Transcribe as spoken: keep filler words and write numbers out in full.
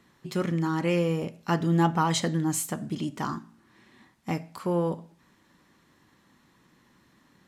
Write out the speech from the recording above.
tornare ad una pace, ad una stabilità. Ecco,